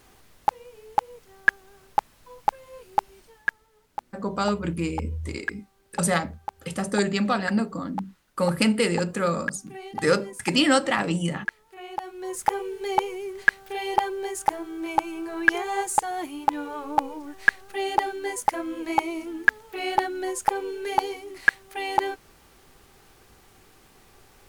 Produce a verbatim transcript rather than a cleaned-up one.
Copado porque te, o sea, estás todo el tiempo hablando con, con gente de otros, de ot- que tienen otra vida. Freedom is coming, freedom is coming, oh yes I know. Freedom is coming, freedom is coming, freedom.